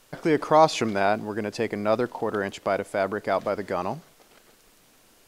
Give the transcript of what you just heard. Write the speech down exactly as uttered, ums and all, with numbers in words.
Directly across from that, we're going to take another quarter inch bite of fabric out by the gunnel.